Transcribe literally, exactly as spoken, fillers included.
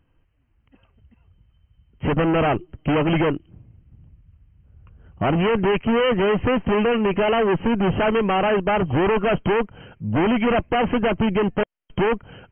चेतन की अगली गेंद, और ये देखिए जैसे फील्डर निकाला उसी दिशा में मारा। इस बार जोरों का स्ट्रोक, गोली की रफ्तार से जाती गेंद पर स्ट्रोक,